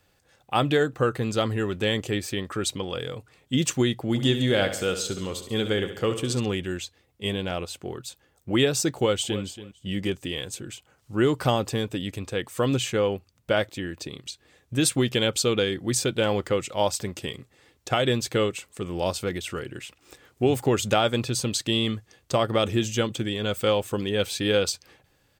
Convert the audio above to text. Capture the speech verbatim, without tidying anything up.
I'm Derek Perkins. I'm here with Dan Casey and Chris Maleo. Each week, we give you access to the most innovative coaches and leaders in and out of sports. We ask the questions, you get the answers. Real content that you can take from the show back to your teams. This week in episode eight, we sit down with Coach Austin King, tight ends coach for the Las Vegas Raiders. We'll, of course, dive into some scheme, talk about his jump to the N F L from the F C S,